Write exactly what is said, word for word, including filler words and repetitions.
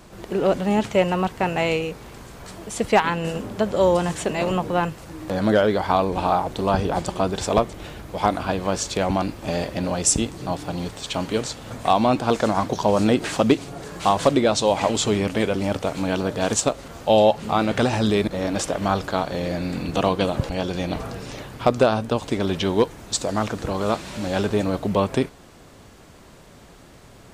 dhalinyarteena markan ay si fiican dad oo wanaagsan ay u noqdaan magacayga waxa la lahaa Cabdullaahi Cabdiqaadir Salaad waxaan ahay vice chairman ee N Y C Northern Youth Champions maanta halkan waxaan ku qabanay fadhi fadhigaas oo waxa uu soo yeernay dhalinyarta magaalada Gaarisa oo aan kala hadlaynay isticmaalka daroogada magaaladeena hadda hadda waqtiga la joogo isticmaalka daroogada magaaladeena way ku badatay